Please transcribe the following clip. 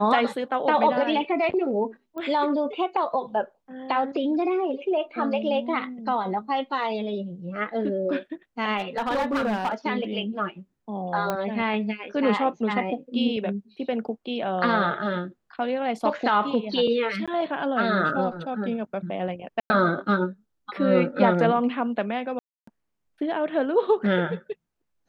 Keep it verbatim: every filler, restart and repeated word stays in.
อ๋อใจซื้อเตาอบเตาอบไม่ได้เล็กๆก็ได้หนูโอ้ยลองดูแค่เตาอบแบบอ่เตาติ้งาก็ได้เล็กๆอ๋ทำเล็กๆอ่ะอก่อนแล้วค่อยไปอะไรอย่างเงี้ยเออคือกลัวใช่แล้วเขาจะกลัวเบื่อทำพอร์จชั่นริงเล็กๆหน่อยๆอ๋อเออใช่ใช่ใช่ใช่คือหนูชอบหนูใช่ชอบคุกอืกี้มแบบที่เป็นคุกกี้เอออ่าอ่าเขาเรียกอะไรซพวกอฟต์คุกกี้ซอฟต์คุกอะค่ะกี้อ่ะใช่ค่ะอร่อยอ่าหนูชออ่าบชอบอ่ากินกับกาแฟอะไรเงี้ยแต่อ่าอ่าอ่าคืออยากจะลองทำแต่แม่ก็บอกซื้อเอาเถอะลูก อ่า